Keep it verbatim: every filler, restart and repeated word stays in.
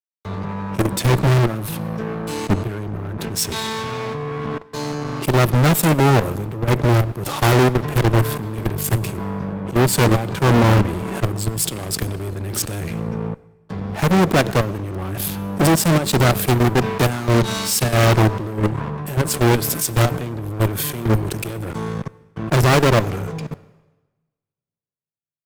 He would take my love and bury my intimacy. He loved nothing more than to wake me up with highly repetitive and negative thinking. He also liked to remind me how exhausted I was going to be the next day. Having a black dog in your life isn't so much about feeling a bit down, sad or blue. At its worst, it's about being devoid of feeling altogether. As I got older,